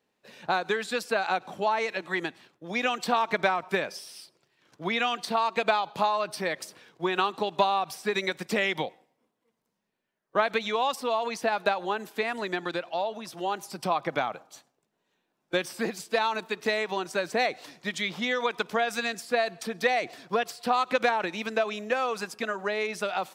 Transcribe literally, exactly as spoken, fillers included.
Uh, there's just a, a quiet agreement. We don't talk about this. We don't talk about politics when Uncle Bob's sitting at the table. Right? But you also always have that one family member that always wants to talk about it. That sits down at the table and says, hey, did you hear what the president said today? Let's talk about it, even though he knows it's going to raise a, a